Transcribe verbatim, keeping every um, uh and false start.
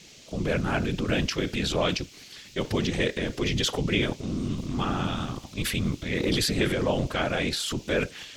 com o Bernardo, e durante o episódio eu pude, eu pude descobrir uma... Enfim, ele se revelou um cara aí super